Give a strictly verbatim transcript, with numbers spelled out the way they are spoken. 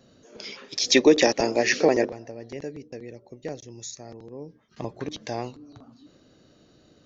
Iki kigo cyatangaje ko Abanyarwanda bagenda bitabira kubyaza umusaruro amakuru gitanga